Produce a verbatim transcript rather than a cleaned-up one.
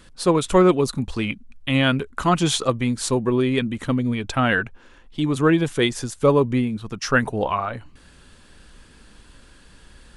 So his toilet was complete, and, conscious of being soberly and becomingly attired, he was ready to face his fellow beings with a tranquil eye.